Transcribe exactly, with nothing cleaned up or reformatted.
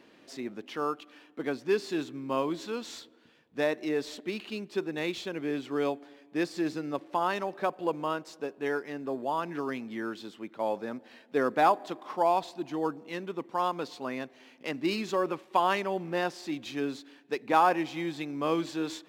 of the church, because this is Moses that is speaking to the nation of Israel. This is in the final couple of months that they're in the wandering years, as we call them. They're about to cross the Jordan into the promised land, and these are the final messages that God is using Moses